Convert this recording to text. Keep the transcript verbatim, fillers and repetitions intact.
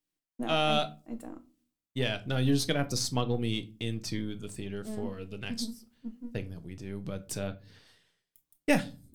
No, uh, I, I don't. Yeah, no, you're just going to have to smuggle me into the theater mm. for the next mm-hmm. thing that we do. But uh, yeah,